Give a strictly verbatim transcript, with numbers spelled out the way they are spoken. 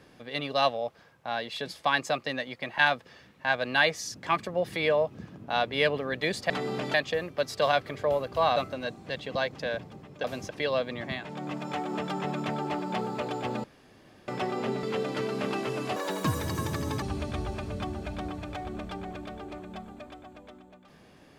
of any level. Uh, you should find something that you can have have a nice, comfortable feel, uh, be able to reduce tension, but still have control of the club. Something that, that you like to have the feel of in your hand.